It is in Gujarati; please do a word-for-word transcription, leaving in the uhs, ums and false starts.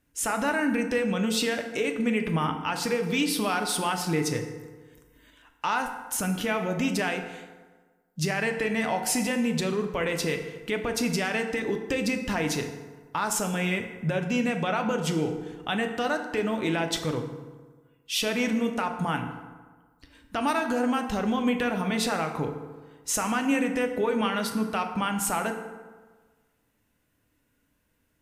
સાધારણ રીતે મનુષ્ય એક મિનિટમાં આશરે વીસ વાર શ્વાસ લે છે. આ સંખ્યા વધી જાય જ્યારે તેને ઓક્સિજનની જરૂર પડે છે કે પછી જ્યારે તે ઉત્તેજિત થાય છે. આ સમયે દર્દીને બરાબર જુઓ અને તરત તેનો ઈલાજ કરો. શરીરનું તાપમાન. તમારા ઘરમાં થર્મોમીટર હંમેશા રાખો. સામાન્ય રીતે કોઈ માણસનું તાપમાન સાડત્રીસ